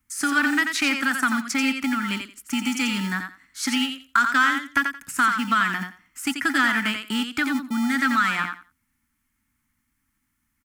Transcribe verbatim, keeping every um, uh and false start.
സുവർണക്ഷേത്ര സമുച്ചയത്തിനുള്ളിൽ സ്ഥിതി ചെയ്യുന്ന ശ്രീ അകാൽ തഖ്ത് സാഹിബാണ് സിഖുകാരുടെ ഏറ്റവും ഉന്നതമായ